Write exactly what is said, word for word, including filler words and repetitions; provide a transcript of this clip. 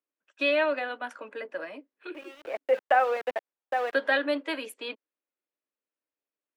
Qué abogado más completo, ¿eh? Sí, está buena, está buena. Totalmente distinto.